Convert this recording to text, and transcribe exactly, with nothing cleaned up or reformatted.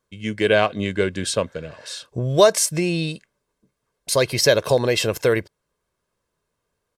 you get out and you go do something else. What's the, it's like you said, a culmination of thirty